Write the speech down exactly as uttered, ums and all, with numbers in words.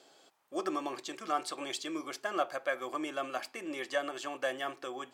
Wood Mamang Chintu Lan Tsugning Chimugurstan La Papa Gomi Lam Lastin Nirjan Jong Danyam to